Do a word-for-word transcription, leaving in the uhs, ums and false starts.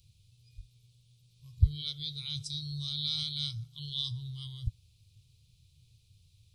وكل بدعة ضلالة. اللهم وفق